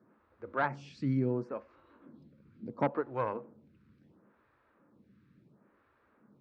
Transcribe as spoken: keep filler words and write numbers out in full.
the brash C E Os of the corporate world,